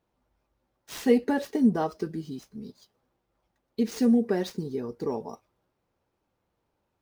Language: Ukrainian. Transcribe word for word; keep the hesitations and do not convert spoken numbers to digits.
Сей перстень дав тобі гість мій, і всьому персні є отрова.